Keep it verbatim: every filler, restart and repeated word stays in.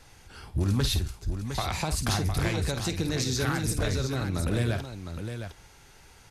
والمشهد والمشهد حسب شفت لك ارتيكل ناجي جميل اسمه جرمان لا لا لا لا